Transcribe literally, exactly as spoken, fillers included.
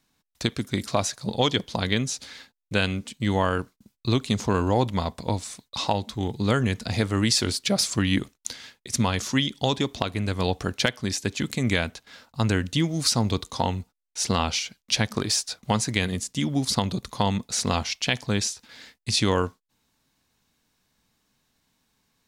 typically classical audio plugins, then you are looking for a roadmap of how to learn it, I have a resource just for you. It's my free audio plugin developer checklist that you can get under d wolf sound dot com slash checklist. Once again, it's d wolf sound dot com slash checklist. It's your